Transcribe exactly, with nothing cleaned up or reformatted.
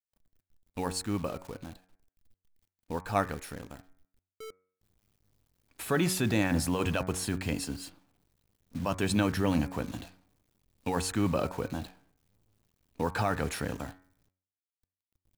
or scuba equipment, or cargo trailer. Freddy's sedan is loaded up with suitcases, but there's no drilling equipment, or scuba equipment, or cargo trailer.